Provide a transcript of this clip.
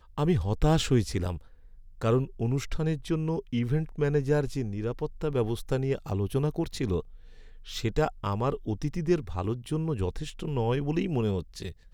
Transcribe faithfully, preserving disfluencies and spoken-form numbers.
আমি হতাশ হয়েছিলাম কারণ অনুষ্ঠানের জন্য ইভেন্ট ম্যানেজার যে নিরাপত্তা ব্যবস্থা নিয়ে আলোচনা করছিল সেটা আমার অতিথিদের ভালোর জন্য যথেষ্ট নয় বলেই মনে হচ্ছে।